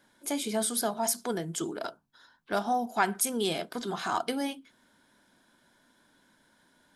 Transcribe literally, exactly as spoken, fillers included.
在学校宿舍的话是不能煮的，然后环境也不怎么好，因为